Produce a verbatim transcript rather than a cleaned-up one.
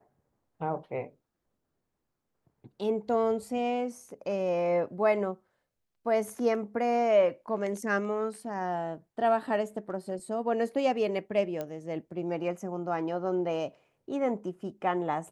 Ah, ok. Entonces, eh, bueno, pues siempre comenzamos a trabajar este proceso. Bueno, esto ya viene previo desde el primer y el segundo año, donde identifican las